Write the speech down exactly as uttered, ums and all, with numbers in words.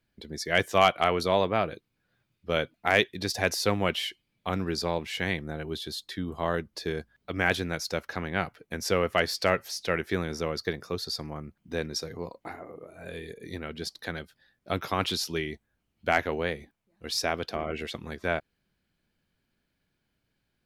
intimacy. I thought I was all about it, but I just had so much unresolved shame that it was just too hard to imagine that stuff coming up. And so if I start started feeling as though I was getting close to someone, then it's like, well, I, you know, just kind of unconsciously back away or sabotage or something like that.